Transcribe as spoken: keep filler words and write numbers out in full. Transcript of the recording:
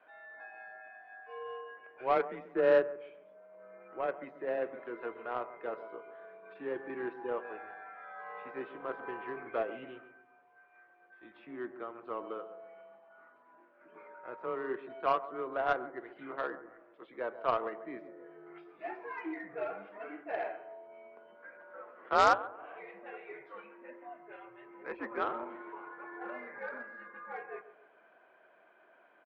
Wifey sad. Wifey sad because her mouth got so. She had bit herself and she said she must have been dreaming about eating. She chewed her gums all up. I told her if she talks real loud, it's gonna keep hurting. So she gotta talk like this. That's not your gums. What is that? Huh? That's your gums.